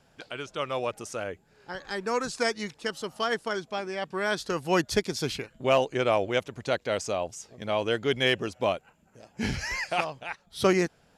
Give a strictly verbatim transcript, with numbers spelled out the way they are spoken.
I just don't know what to say. I, I noticed that you kept some firefighters by the apparatus to avoid tickets this year. Well, you know, we have to protect ourselves. You know, they're good neighbors, but. Yeah. so, so you